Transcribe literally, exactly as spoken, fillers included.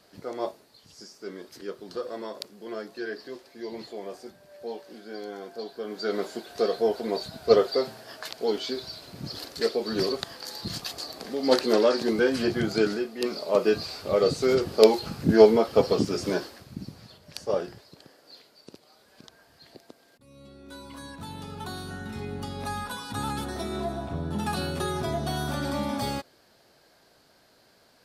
yıkama sistemi yapıldı ama buna gerek yok. Yolun sonrası üzerine, tavukların üzerine su tutarak, hortumla su tutarak da o işi yapabiliyoruz. Bu makineler günde yedi yüz elli bin adet arası tavuk yolmak kapasitesine sahip.